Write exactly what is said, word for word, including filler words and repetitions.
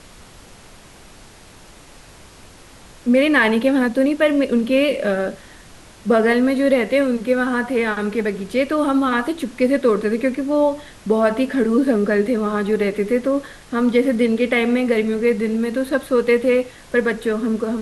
मेरे नानी के वहां तो नहीं, पर मे- उनके अ, बगल में जो रहते हैं उनके वहां थे आम के बगीचे, तो हम वहां से चुपके से तोड़ते थे, क्योंकि वो बहुत ही खड़ूस अंकल थे वहां जो रहते थे। तो हम जैसे दिन के टाइम में, गर्मियों के दिन में तो सब सोते थे, पर बच्चों हमको हम